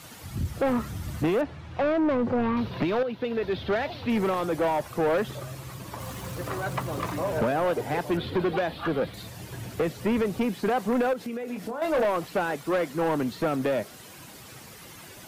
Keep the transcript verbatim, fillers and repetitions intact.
Yeah. Do you? And my grass. The only thing that distracts Steven on the golf course, well, it happens to the best of us. If Steven keeps it up, who knows, he may be playing alongside Greg Norman someday.